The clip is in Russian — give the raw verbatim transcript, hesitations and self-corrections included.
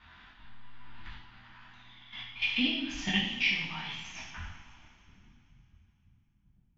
фильм с рэйчел вайс.